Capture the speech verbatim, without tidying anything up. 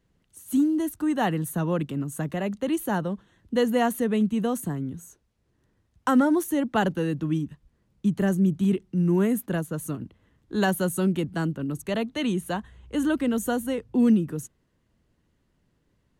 sin descuidar el sabor que nos ha caracterizado desde hace veintidós años. Amamos ser parte de tu vida y transmitir nuestra sazón. La sazón que tanto nos caracteriza es lo que nos hace únicos.